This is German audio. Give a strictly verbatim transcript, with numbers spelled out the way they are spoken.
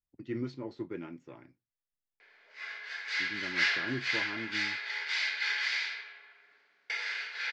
Und die müssen auch so benannt sein. Die sind dann noch gar nicht vorhanden.